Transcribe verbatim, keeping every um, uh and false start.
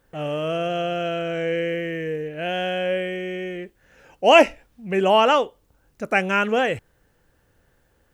เอ้ยเอ้ยโอ๊ยไม่รอแล้วจะแต่งงานเว้ย